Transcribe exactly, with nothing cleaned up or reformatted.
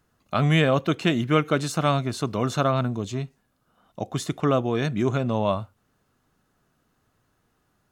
악뮤의 어떻게 이별까지 사랑하겠어 널 사랑하는 거지. 어쿠스틱 콜라보의 묘해 너와